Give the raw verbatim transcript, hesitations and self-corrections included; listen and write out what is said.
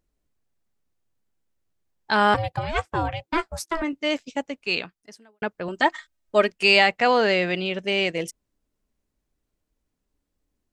Ah, mi comida favorita, justamente, fíjate que es una buena pregunta, porque acabo de venir de, del